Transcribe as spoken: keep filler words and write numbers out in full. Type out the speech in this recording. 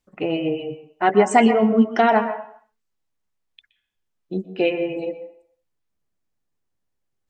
que había salido muy cara y que